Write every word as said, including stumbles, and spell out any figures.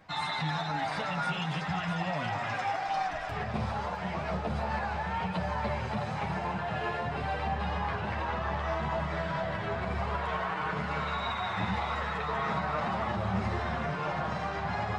Number seventeen, Jakai Malloy.